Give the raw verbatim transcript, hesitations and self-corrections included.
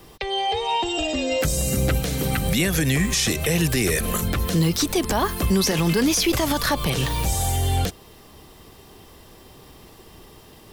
Bienvenue chez L D M. Ne quittez pas, nous allons donner suite à votre appel.